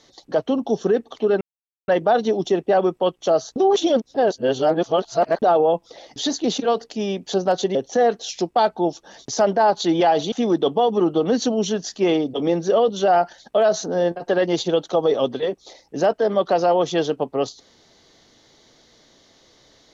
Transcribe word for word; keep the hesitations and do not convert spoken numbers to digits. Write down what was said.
gatunków ryb, które najbardziej ucierpiały podczas żadnych dało. Wszystkie środki przeznaczyli cert, szczupaków, sandaczy, jazi, trafiły do Bobru, do Nycy Łużyckiej, do Międzyodrza oraz na terenie środkowej Odry. Zatem okazało się, że po prostu